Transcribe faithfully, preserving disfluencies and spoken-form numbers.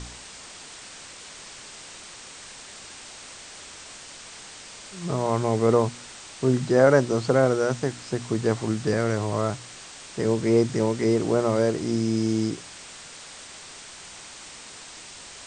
No, no, pero full chévere, entonces la verdad se, se escucha full chévere, joda. Tengo que ir, tengo que ir. Bueno, a ver, y